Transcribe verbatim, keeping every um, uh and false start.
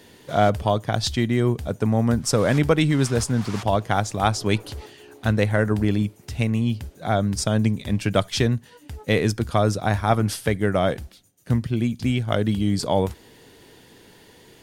uh, podcast studio at the moment. So anybody who was listening to the podcast last week and they heard a really tinny um, sounding introduction, it is because I haven't figured out completely how to use all of